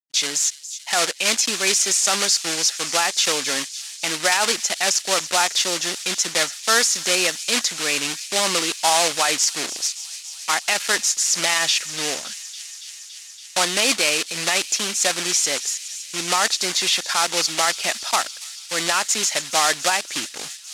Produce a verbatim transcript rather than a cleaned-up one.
held anti-racist summer schools for Black children and rallied to escort Black children into their first day of integrating formerly all-white schools. Our efforts smashed war. On May Day in nineteen seventy-six, we marched into Chicago's Marquette Park, where Nazis had barred Black people,